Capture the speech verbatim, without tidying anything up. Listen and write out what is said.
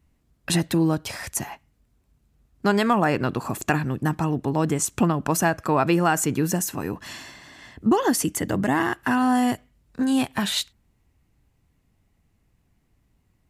že tú loď chce. No nemohla jednoducho vtrhnúť na palubu lode s plnou posádkou a vyhlásiť ju za svoju. Bola síce dobrá, ale nie až